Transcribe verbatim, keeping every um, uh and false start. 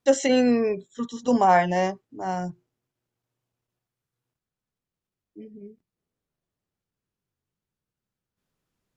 Assim, frutos do mar, né? Ah, uhum.